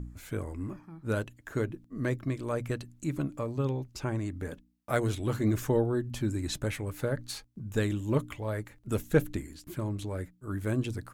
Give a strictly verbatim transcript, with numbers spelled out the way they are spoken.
film uh-huh. that could make me like it even a little tiny bit. I was looking forward to the special effects. They look like the fifties. Films like Revenge of the